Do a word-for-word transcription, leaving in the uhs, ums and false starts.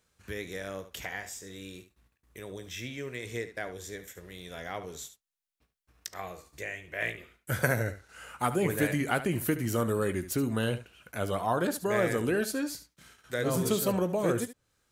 Big L, Cassidy. You know, when G Unit hit, that was it for me. Like I was, I was gang banging. I think fifty. That, I think fifty's underrated too, man. As an artist, bro, man, as a lyricist, listen to some of the bars. fifty,